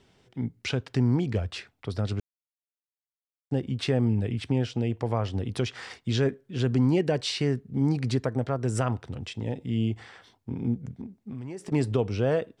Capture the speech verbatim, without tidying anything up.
przed tym migać, to znaczy i ciemne, i śmieszne, i poważne, i coś, i że, żeby nie dać się nigdzie tak naprawdę zamknąć, nie? I mnie z tym jest dobrze.